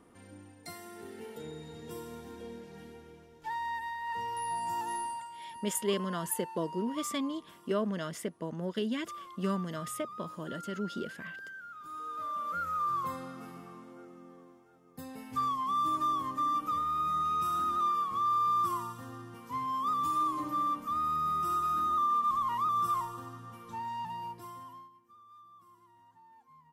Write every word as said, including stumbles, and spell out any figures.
مثل مناسب با گروه سنی یا مناسب با موقعیت یا مناسب با حالات روحی فرد.